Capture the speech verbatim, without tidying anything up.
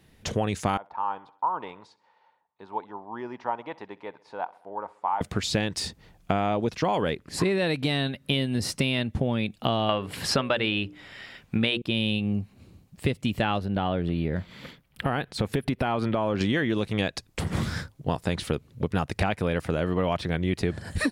twenty-five times earnings is what you're really trying to get to, to get to that four to five percent uh, withdrawal rate. Say that again in the standpoint of somebody making fifty thousand dollars a year. All right, so fifty thousand dollars a year, you're looking at, well, thanks for whipping out the calculator for that, everybody watching on YouTube.